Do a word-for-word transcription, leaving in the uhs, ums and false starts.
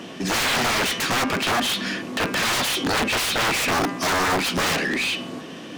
This has competence to pass legislation on those matters.